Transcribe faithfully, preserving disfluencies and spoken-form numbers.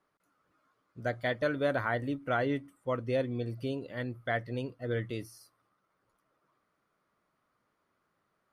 The cattle were highly prized for their milking and fattening abilities.